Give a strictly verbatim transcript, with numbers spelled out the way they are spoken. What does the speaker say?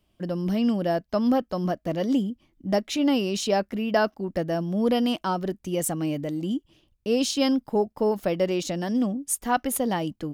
ಸಾವಿರದ ಒಂಬೈನೂರ ತೊಂಬತ್ತೊಂಬತ್ತರಲ್ಲಿ ದಕ್ಷಿಣ ಏಷ್ಯಾ ಕ್ರೀಡಾಕೂಟದ ಮೂರನೇ ಆವೃತ್ತಿಯ ಸಮಯದಲ್ಲಿ ಏಷ್ಯನ್ ಖೋ-ಖೋ ಫೆಡರೇಶನ್ ಅನ್ನು ಸ್ಥಾಪಿಸಲಾಯಿತು.